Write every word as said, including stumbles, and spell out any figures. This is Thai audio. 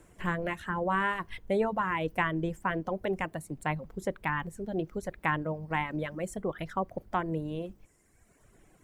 ครั้งนะคะว่านโยบายการรีฟันต้องเป็นการตัดสินใจของผู้จัดการซึ่งตอนนี้ผู้จัดการโรงแรมยังไม่สะดวกให้เข้าพบตอนนี้